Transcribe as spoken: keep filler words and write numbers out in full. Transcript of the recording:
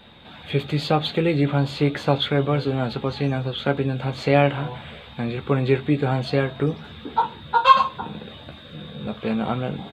fifty subs ke le ji fan six subscribers na suppose na subscribe in tha share tha nang ji pon ji pi to han share to la pena amen